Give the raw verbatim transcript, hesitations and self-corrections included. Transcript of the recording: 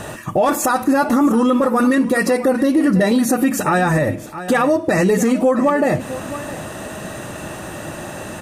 और साथ के साथ हम रूल नंबर वन में हम क्या चेक करते हैं कि जो डेंगली सफिक्स आया है क्या वो पहले से ही कोड वर्ड है।